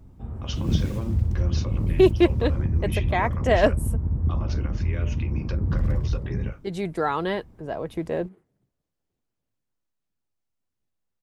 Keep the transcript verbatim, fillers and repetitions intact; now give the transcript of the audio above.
Es conserven grans fragments del parament It's a original cactus. arrebossat, amb esgrafiats que imiten carreus de pedra. Did you drown it? Is that what you did?